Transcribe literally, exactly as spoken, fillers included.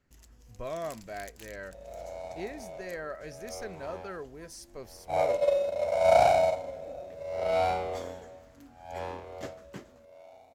bum back there. Is there, is this another wisp of smoke?